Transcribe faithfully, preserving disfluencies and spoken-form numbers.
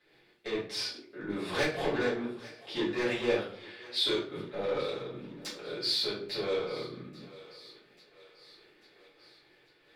est le vrai problème qui est derrière ce, euh, cette, euh,